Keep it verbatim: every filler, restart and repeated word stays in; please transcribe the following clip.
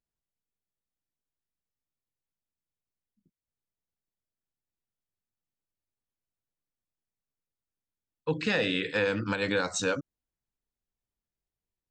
Ok, eh, Maria Grazia.